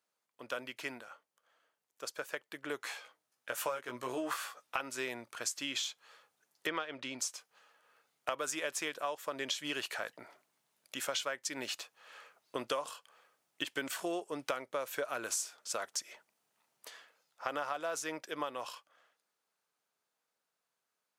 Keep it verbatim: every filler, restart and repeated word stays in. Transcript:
Und dann die Kinder. Das perfekte Glück. Erfolg im Beruf, Ansehen, Prestige. Immer im Dienst. Aber sie erzählt auch von den Schwierigkeiten. Die verschweigt sie nicht. Und doch, ich bin froh und dankbar für alles, sagt sie. Hanna Haller singt immer noch.